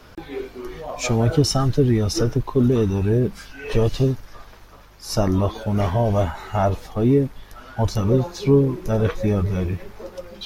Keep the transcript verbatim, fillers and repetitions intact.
شما که سمت ریاست کل اداره جات سلاخ خونه ها و حرف های مرتبط رو در اختیار داری